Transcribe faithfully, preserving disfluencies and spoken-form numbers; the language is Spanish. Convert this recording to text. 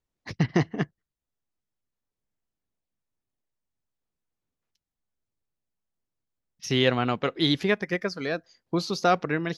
Sí, hermano, pero y fíjate qué casualidad, justo estaba por irme al